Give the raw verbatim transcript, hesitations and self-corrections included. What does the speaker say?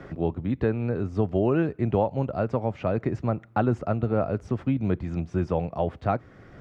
im Ruhrgebiet, denn sowohl in Dortmund als auch auf Schalke ist man alles andere als zufrieden mit diesem Saisonauftakt.